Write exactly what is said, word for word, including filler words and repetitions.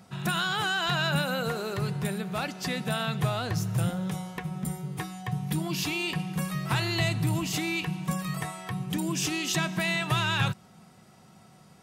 دلبر چه دنگاستم دوشی حل دوشی دوشی شپه